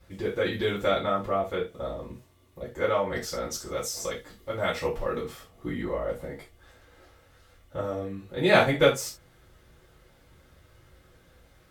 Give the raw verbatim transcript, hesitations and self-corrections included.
you did, that you did with that nonprofit. Um, like that all makes sense because that's like a natural part of who you are, I think. Um, and yeah, I think that's